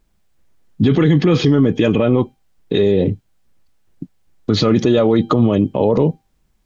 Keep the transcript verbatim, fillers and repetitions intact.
Yo, por ejemplo, sí me metí al rango, eh, pues ahorita ya voy como en oro,